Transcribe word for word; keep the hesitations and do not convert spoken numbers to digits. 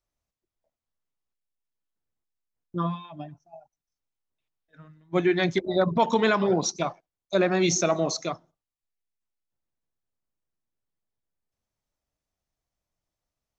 No, ma infatti, non non voglio neanche vedere, è un po' come la mosca. Te l'hai mai vista la mosca?